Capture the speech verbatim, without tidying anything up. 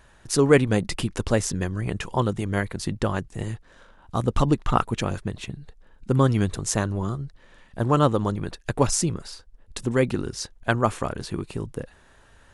It's already made to keep the place in memory and to honour the Americans who died there are the public park which I have mentioned, the monument on San Juan, and one other monument at Guasimas, to the regulars and Rough Riders who were killed there.